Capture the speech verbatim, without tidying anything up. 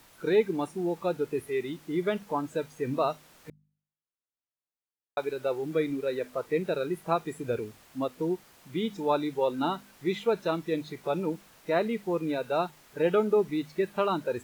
Craig Masuoka ಜೊತೆ ಸೇರಿ event concepts ಎಂಬ ಸಾವಿರದ ಒಂಬೈನೂರ ಎಪ್ಪತ್ತೆಂಟರಲ್ಲಿ ಸ್ಥಾಪಿಸಿದರು ಮತ್ತು ಬೀಚ್ ವಾಲಿಬಾಲ್ನ ವಿಶ್ವ ಚಾಂಪಿಯನ್ಶಿಪ್ ಅನ್ನು ಕ್ಯಾಲಿಫೋರ್ನಿಯಾದ ರೆಡೊಂಡೋ ಬೀಚ್ಗೆ ಸ್ಥಳಾಂತರಿಸಿದರು.